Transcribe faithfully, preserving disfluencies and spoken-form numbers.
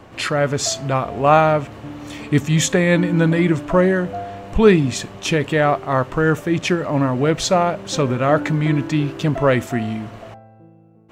travis dot live. If you stand in the need of prayer, please check out our prayer feature on our website so that our community can pray for you.